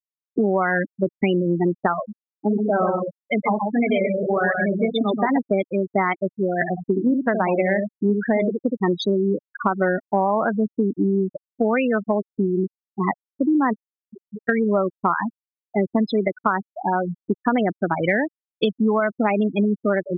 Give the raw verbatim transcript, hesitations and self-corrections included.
for the training themselves. And so an alternative or an additional benefit is that if you're a C E provider, you could potentially cover all of the C Es for your whole team at pretty much very low cost, essentially the cost of becoming a provider. If you're providing any sort of